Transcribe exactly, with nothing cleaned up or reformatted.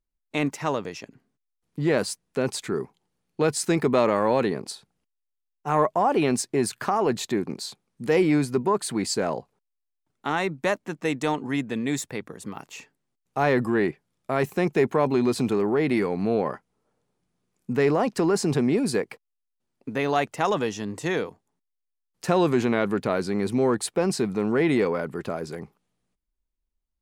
and television. Yes, that's true. Let's think about our audience. Our audience is college students. They use the books we sell. I bet that they don't read the newspapers much. I agree. I think they probably listen to the radio more. They like to listen to music. They like television, too. Television advertising is more expensive than radio advertising.